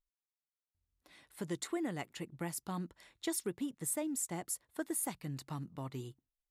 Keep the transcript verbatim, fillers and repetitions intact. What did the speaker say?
For the twin electric breast pump, just repeat the same steps for the second pump body.